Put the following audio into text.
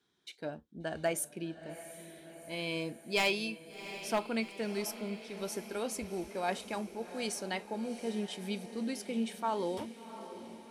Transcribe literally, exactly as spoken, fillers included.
Da, da escrita. É, e aí, só conectando isso com o que você trouxe, Gu, que eu acho que é um pouco isso, né? Como que a gente vive tudo isso que a gente falou